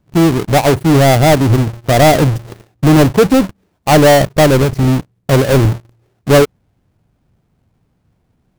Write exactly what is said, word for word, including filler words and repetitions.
ضعوا فيها هذه الفرائد من الكتب على طلبة العلم.